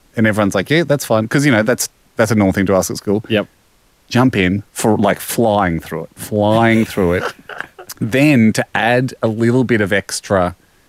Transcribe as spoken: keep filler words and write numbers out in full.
And everyone's like, yeah, that's fine. Because, you know, that's that's a normal thing to ask at school. Yep. Jump in for like flying through it, flying through it. Then to add a little bit of extra